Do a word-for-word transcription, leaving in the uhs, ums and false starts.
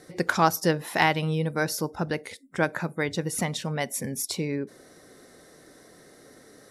the cost of adding universal public drug coverage of essential medicines to